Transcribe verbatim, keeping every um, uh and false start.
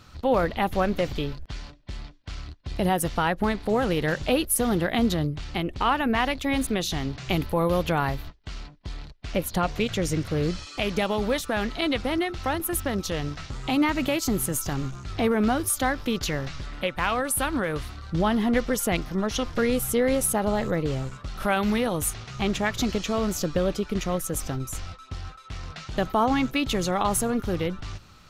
Ford F one fifty. It has a five point four liter eight-cylinder engine, an automatic transmission, and four-wheel drive. Its top features include a double wishbone independent front suspension, a navigation system, a remote start feature, a power sunroof, one hundred percent commercial-free Sirius satellite radio, chrome wheels, and traction control and stability control systems. The following features are also included: